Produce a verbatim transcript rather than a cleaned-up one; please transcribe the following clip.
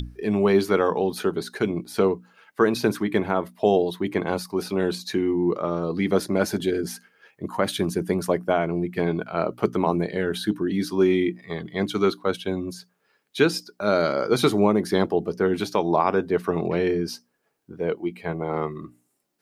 in ways that our old service couldn't. So, for instance, we can have polls. We can ask listeners to uh, leave us messages and questions and things like that, and we can uh, put them on the air super easily and answer those questions. Just uh, that's just one example, but there are just a lot of different ways that we can um,